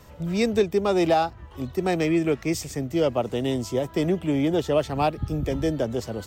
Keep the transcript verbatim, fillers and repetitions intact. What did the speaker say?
Viendo el tema de la, el tema de medir lo que es el sentido de pertenencia, este núcleo viviendo se va a llamar Intendente Andrés Arozzo.